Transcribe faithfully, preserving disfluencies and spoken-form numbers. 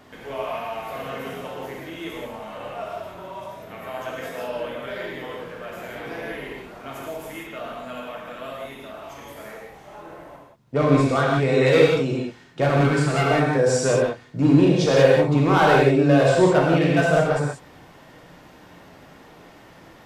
Abbiamo visto anche eletti che hanno permesso alla Juventus di vincere e continuare il suo cammino in testa alla classifica.